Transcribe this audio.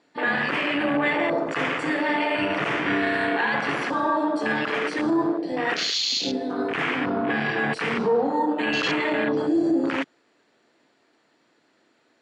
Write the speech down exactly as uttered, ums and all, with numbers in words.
To hold me and lose.